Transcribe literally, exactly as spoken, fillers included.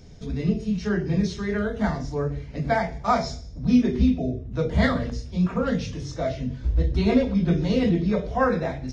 with any teacher, administrator, or counselor. In fact, us, we the people, the parents, encourage discussion. But damn it, we demand to be a part of that discussion.